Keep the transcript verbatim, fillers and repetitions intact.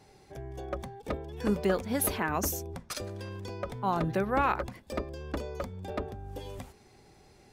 Who built his house on the rock?